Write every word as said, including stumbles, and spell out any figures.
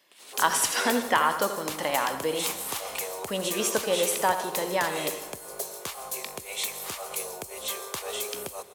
asfaltato con tre alberi. Quindi, visto che le estati italiane